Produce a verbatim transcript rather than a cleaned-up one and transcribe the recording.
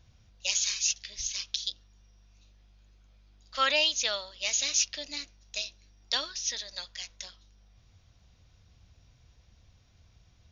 優しく咲き、これ以上優しくなってどうするのかと。